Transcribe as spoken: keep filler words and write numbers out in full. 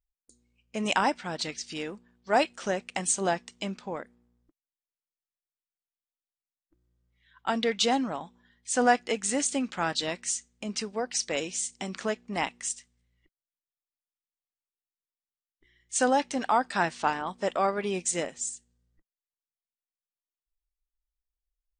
In the iProjects view, right-click and select Import. Under General, select Existing Projects into Workspace and click Next. Select an archive file that already exists.